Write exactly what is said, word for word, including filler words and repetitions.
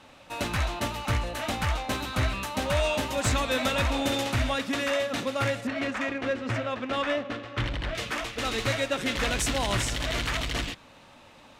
خوشحال ملکو مایکل خدا رتیه زیریم غیز و سلاف نامه نامه که که دخیل دلکس ماس